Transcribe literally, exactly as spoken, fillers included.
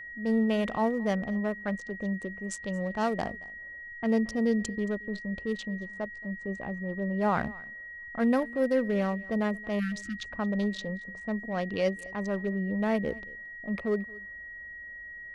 being made all of them in reference to things existing without us, and intended to be representations of substances as they really are, are no further real than as they are such combinations of simple ideas as are really united and co-